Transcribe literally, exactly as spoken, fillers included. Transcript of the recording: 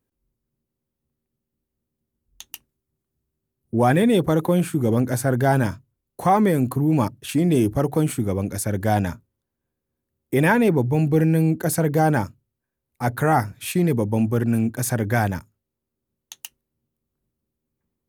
Wane ne farkon shugaban ƙasar Ghana? Kwame Nkrumah shi ne farkon shugaban ƙasar Ghana. Ina ne babban birnin ƙasar Ghana? Accra shi ne babban birnin ƙasar Ghana.